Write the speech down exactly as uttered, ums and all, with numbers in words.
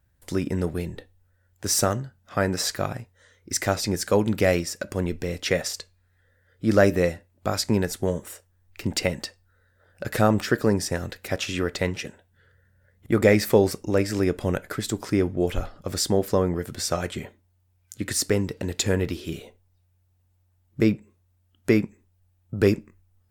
fleet in the wind. The sun, high in the sky, is casting its golden gaze upon your bare chest. You lay there, basking in its warmth, content. A calm trickling sound catches your attention. Your gaze falls lazily upon a crystal clear water of a small flowing river beside you. You could spend an eternity here. Beep, beep, beep.